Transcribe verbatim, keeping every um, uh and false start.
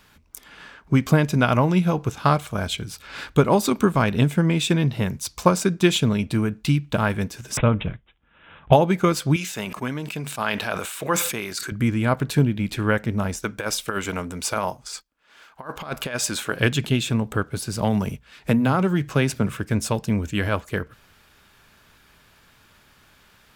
We plan to not only help with hot flashes, but also provide information and hints, plus additionally do a deep dive into the subject. All because we think women can find how the fourth phase could be the opportunity to recognize the best version of themselves. Our podcast is for educational purposes only, and not a replacement for consulting with your healthcare.